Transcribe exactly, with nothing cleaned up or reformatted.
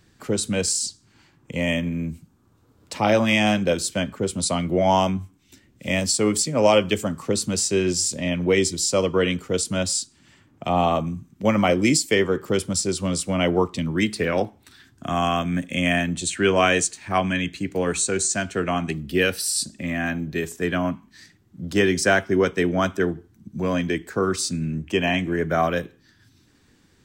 Christmas in Thailand. I've spent Christmas on Guam. And so we've seen a lot of different Christmases and ways of celebrating Christmas. Um, one of my least favorite Christmases was when I worked in retail, um, and just realized how many people are so centered on the gifts. And if they don't get exactly what they want, they're willing to curse and get angry about it.